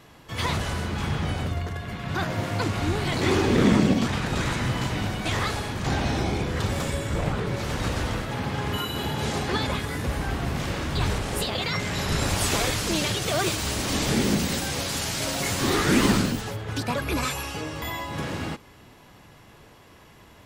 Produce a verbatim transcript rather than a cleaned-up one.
ビタロックなら